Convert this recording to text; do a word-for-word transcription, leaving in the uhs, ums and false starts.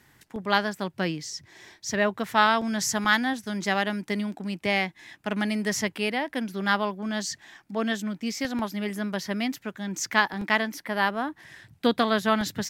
poblades del país. Sabeu que fa unes setmanes doncs, ja vàrem tenir un comitè permanent de sequera que ens donava algunes bones notícies amb els nivells d'embassaments, però que ens, encara ens quedava tota la zona específica